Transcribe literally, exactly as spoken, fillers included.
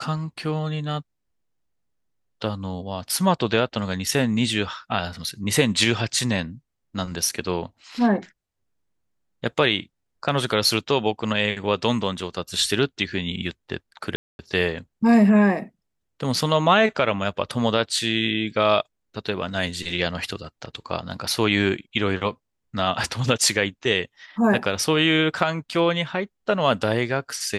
環境になったのは、妻と出会ったのがにせんにじゅう、あ、すみません、にせんじゅうはちねんなんですけど、はい。やっぱり彼女からすると僕の英語はどんどん上達してるっていうふうに言ってくれて、はいはい。でもその前からもやっぱ友達が、例えばナイジェリアの人だったとか、なんかそういういろいろな友達がいて、はい。だからそういう環境に入ったのは大学生